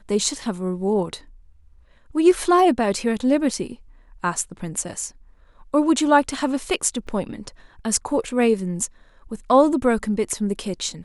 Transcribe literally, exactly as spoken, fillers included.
They should have a reward." "Will you fly about here at liberty?" asked the princess. "Or would you like to have a fixed appointment as court ravens with all the broken bits from the kitchen,